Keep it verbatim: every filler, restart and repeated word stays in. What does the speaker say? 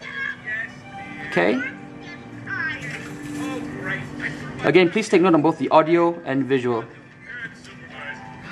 Okay. Again, please take note on both the audio and visual.